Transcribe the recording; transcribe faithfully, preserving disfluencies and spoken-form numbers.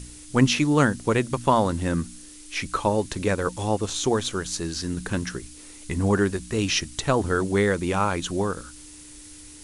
When she learnt what had befallen him, she called together all the sorceresses in the country, in order that they should tell her where the eyes were.